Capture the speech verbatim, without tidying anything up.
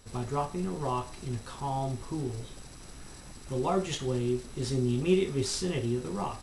by dropping a rock in a calm pool. The largest wave is in the immediate vicinity of the rock.